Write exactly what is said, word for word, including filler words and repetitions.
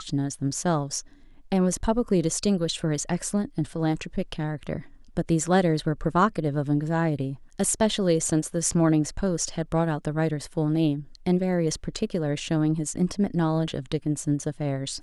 actioners themselves, and was publicly distinguished for his excellent and philanthropic character. But these letters were provocative of anxiety, especially since this morning's post had brought out the writer's full name and various particulars showing his intimate knowledge of Dickinson's affairs.